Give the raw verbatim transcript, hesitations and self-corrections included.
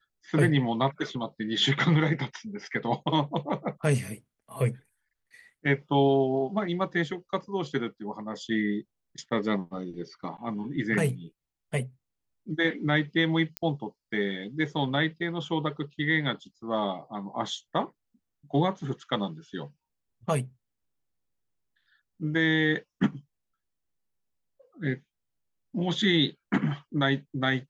すではい。にもうなってしまってにしゅうかんぐらい経つんですけど、はいはい。はい。えっと、まあ、今転職活動してるっていうお話したじゃないですか、あの、以前はい。に。はい。で、内定も一本取って、で、その内定の承諾期限が実は、あの、明日ごがつふつかなんですよ。はい。で、え、もし内、内